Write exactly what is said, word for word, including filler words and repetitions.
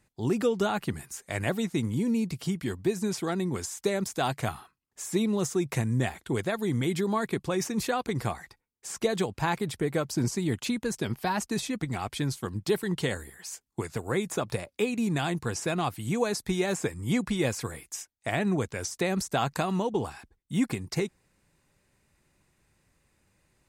legal documents, and everything you need to keep your business running with Stamps dot com. Seamlessly connect with every major marketplace and shopping cart. Schedule package pickups and see your cheapest and fastest shipping options from different carriers, with rates up to eighty-nine percent off U S P S and U P S rates. And with the Stamps dot com mobile app, you can take